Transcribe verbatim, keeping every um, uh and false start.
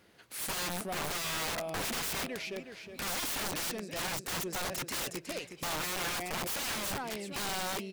from uh, leadership position that he was asked to take. He ran with science.